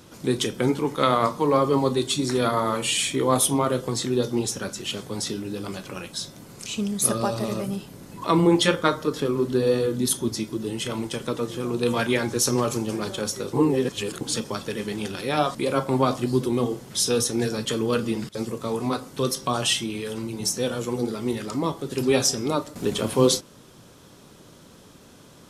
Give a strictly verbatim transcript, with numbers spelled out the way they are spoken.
De ce? Pentru că acolo avem o decizie și o asumare a Consiliului de Administrație și a Consiliului de la Metrorex. Și nu se uh, poate reveni. Am încercat tot felul de discuții cu dânsi, am încercat tot felul de variante să nu ajungem la această unire, cum se poate reveni la ea. Era cumva atributul meu să semnez acel ordin, pentru că a urmat toți pașii în minister, ajungând de la mine la mapă, trebuia semnat, deci a fost